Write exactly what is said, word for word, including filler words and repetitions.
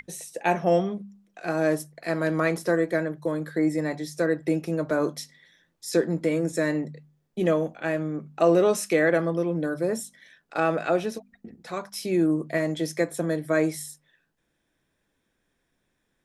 just at home, uh, and my mind started kind of going crazy, and I just started thinking about certain things. And, you know, I'm a little scared, I'm a little nervous. Um, I was just wanting to talk to you and just get some advice.